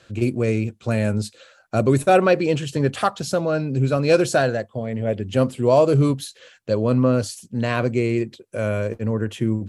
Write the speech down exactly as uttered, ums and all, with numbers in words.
gateway plans. Uh, but we thought it might be interesting to talk to someone who's on the other side of that coin, who had to jump through all the hoops that one must navigate uh, in order to